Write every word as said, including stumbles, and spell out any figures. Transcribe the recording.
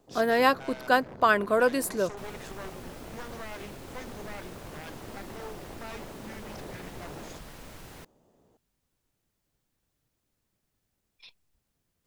अनयाक उदकांत पाणघोडो दिसलो.